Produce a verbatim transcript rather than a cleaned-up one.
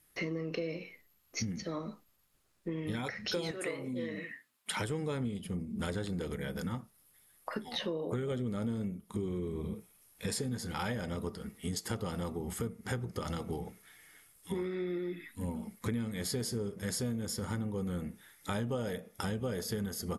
되는 게 음. 진짜 음, 그 약간 기술에 좀 예, 자존감이 좀 낮아진다 그래야 되나? 그쵸. 그래가지고 나는 그 에스엔에스를 아예 안 하거든. 인스타도 안 하고, 페, 페북도 안 하고, 음, 어, 그냥 에스에스, 에스엔에스 하는 거는 알바, 알바 에스엔에스밖에